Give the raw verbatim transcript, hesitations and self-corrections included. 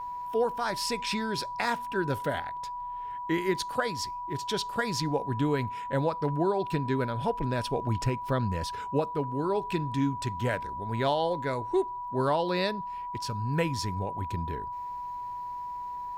four, five, six years after the fact. It's crazy. It's just crazy what we're doing and what the world can do. And I'm hoping that's what we take from this. What the world can do together. When we all go, whoop, we're all in. It's amazing what we can do.